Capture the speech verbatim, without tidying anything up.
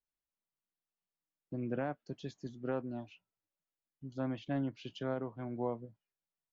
"Ten drab to czysty zbrodniarz!" W zamyśleniu przyczyła ruchem głowy.